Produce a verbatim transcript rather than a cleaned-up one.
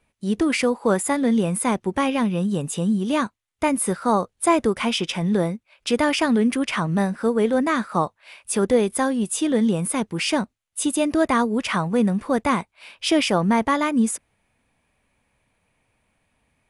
一度收获三轮联赛不败，让人眼前一亮，但此后再度开始沉沦，直到上轮主场们和维罗纳后，球队遭遇七轮联赛不胜，期间多达五场未能破蛋。射手麦巴拉尼索